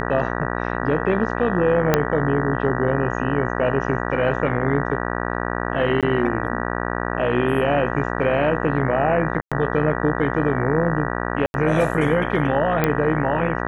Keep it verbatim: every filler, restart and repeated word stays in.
Tá? Já teve esse problema aí comigo jogando assim, os caras se estressam muito. Aí. Aí é, se estressa demais, fica botando a culpa em todo mundo. E às vezes é o primeiro que morre, daí morre